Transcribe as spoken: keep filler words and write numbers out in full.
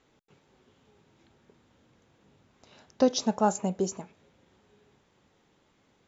точно классная песня